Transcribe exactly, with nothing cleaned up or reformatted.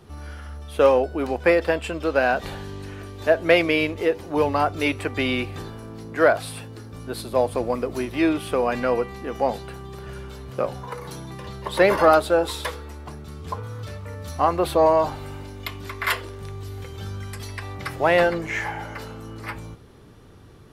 So we will pay attention to that. That may mean it will not need to be dressed. This is also one that we've used, so I know it, it won't. So, same process on the saw, flange,